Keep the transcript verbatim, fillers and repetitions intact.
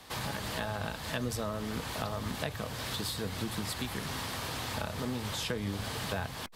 uh, Amazon um, Echo, which is a Bluetooth speaker. Uh, let me show you that.